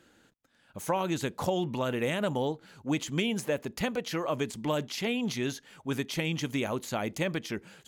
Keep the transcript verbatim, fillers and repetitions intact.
A frog is a cold-blooded animal, which means that the temperature of its blood changes with a change of the outside temperature.